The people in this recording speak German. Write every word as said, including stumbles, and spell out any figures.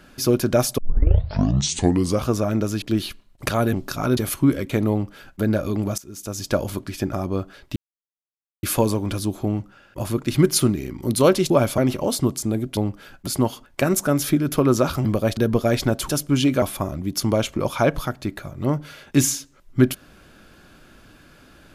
sollte das doch eine ganz tolle Sache sein, dass ich gleich gerade gerade der Früherkennung, wenn da irgendwas ist, dass ich da auch wirklich den habe, die, die Vorsorgeuntersuchung auch wirklich mitzunehmen. Und sollte ich einfach nicht ausnutzen, da gibt es noch ganz, ganz viele tolle Sachen im Bereich der Bereich Natur, das Budget erfahren, wie zum Beispiel auch Heilpraktiker, ne, ist mit